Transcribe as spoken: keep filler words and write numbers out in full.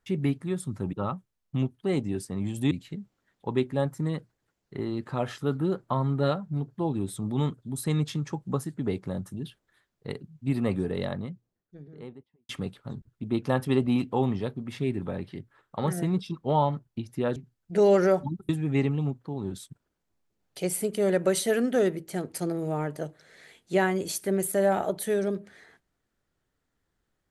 Bir şey bekliyorsun tabii daha. Mutlu ediyor seni yüzde iki. O beklentini e, karşıladığı anda mutlu oluyorsun. Bunun bu senin için çok basit bir beklentidir. E, birine göre yani. Hı hı. Evde çay içmek hani bir beklenti bile değil olmayacak bir bir şeydir belki. Ama Evet. senin için o an ihtiyacın Doğru. yüz bir verimli mutlu oluyorsun. Kesinlikle öyle. Başarının da öyle bir tan- tanımı vardı. Yani işte mesela atıyorum